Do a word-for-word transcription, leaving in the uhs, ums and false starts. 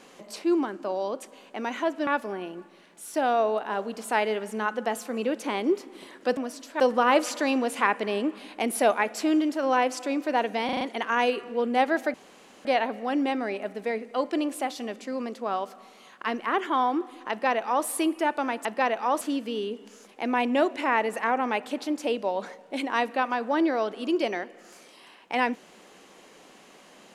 a two-month-old, and my husband was traveling. So uh, we decided it was not the best for me to attend, but was tra- the live stream was happening, and so I tuned into the live stream for that event, and I will never forget, I have one memory of the very opening session of True Woman twelve. I'm at home, I've got it all synced up on my, I've got it all T V, and my notepad is out on my kitchen table, and I've got my one-year-old eating dinner, and I'm